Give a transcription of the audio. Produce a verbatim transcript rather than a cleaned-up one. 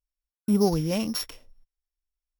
Ivoriansk